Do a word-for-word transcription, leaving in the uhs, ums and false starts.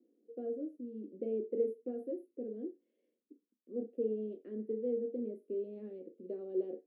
pasos y de tres pases, perdón, porque antes de eso tenías que haber tirado al arco.